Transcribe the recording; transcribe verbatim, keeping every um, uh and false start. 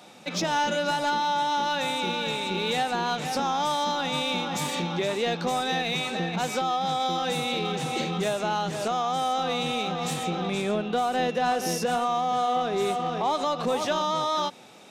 کربلایی یه وقتایی گریه کنه این عزایی، یه وقتایی میون داره دسته هایی. آقا کجا